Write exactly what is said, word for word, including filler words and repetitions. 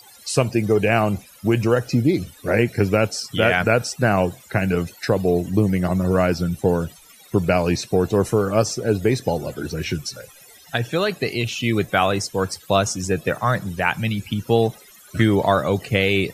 something go down with DirecTV, right? Because that's that yeah. that's now kind of trouble looming on the horizon for for Bally Sports, or for us as baseball lovers, I should say. I feel like the issue with Bally Sports Plus is that there aren't that many people who are okay